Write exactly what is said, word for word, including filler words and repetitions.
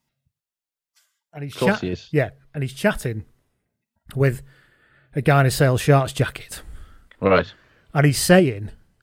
And he's of course chat- he is. Yeah, and he's chatting with a guy in a sales sharks jacket. Right. And he's saying